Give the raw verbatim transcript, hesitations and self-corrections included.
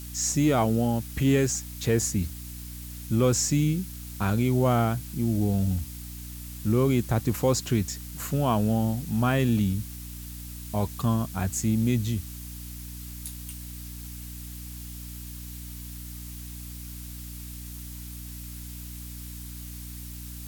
sí àwọn Piers Chelsea lọ sí àríwá ìwọ̀-oòrùn lórí thirty-fourth Street fún àwọn máìlì ọ̀kan àti méjì.